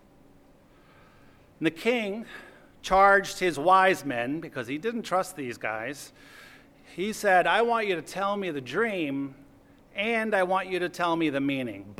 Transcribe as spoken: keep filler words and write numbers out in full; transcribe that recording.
And the king charged his wise men, because he didn't trust these guys. He said, I want you to tell me the dream, and I want you to tell me the meaning.